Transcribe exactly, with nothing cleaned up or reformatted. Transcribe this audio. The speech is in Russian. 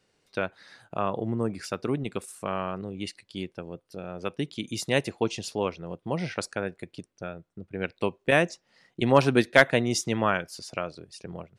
что а, у многих сотрудников а, ну, есть какие-то вот а, затыки, и снять их очень сложно. Вот можешь рассказать какие-то, например, топ пять, и, может быть, как они снимаются сразу, если можно?